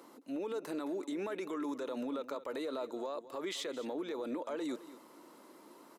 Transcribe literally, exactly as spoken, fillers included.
ಮೂಲಧನವು ಇಮ್ಮಡಿಗೊಳ್ಳುವುದರ ಮೂಲಕ ಪಡೆಯಲಾಗುವ ಭವಿಷ್ಯದ ಮೌಲ್ಯವನ್ನು ಅಳೆಯುತ್ತದೆ.